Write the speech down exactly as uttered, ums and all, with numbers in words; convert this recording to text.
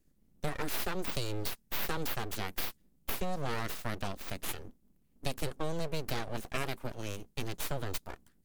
There are some themes, some subjects, too large for adult fiction. They can only be dealt with adequately in a children's book.